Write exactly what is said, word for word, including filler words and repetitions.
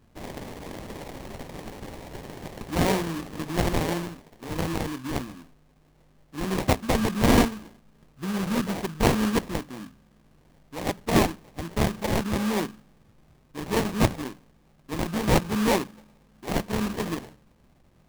لهم لبنانهم ولنا لبنانا، ولنستقبل لبنان بوجود شبان مثلكم وأبطال أمثال فؤاد منور وجورج مثله ونبيل عبد النور وحسين الإبلي